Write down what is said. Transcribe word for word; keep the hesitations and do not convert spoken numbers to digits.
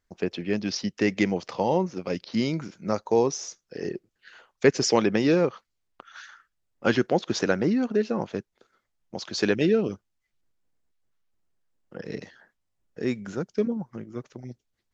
En fait, tu viens de citer Game of Thrones, Vikings, Narcos. Et en fait, ce sont les meilleurs. Ah, je pense que c'est la meilleure déjà, en fait. Je pense que c'est les meilleurs. Ouais. Exactement, exactement.